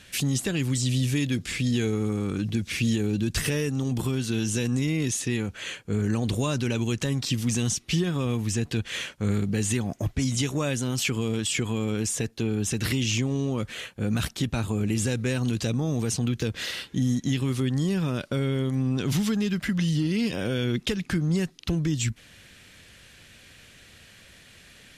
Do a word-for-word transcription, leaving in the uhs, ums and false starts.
Finistère, et vous y vivez depuis euh, depuis euh, de très nombreuses années. C'est euh, l'endroit de la Bretagne qui vous inspire. Vous êtes euh, basé en, en Pays d'Iroise, hein, sur sur euh, cette cette région euh, marquée par euh, les abers notamment. On va sans doute y, y revenir. Euh, vous venez de publier euh, quelques miettes tombées du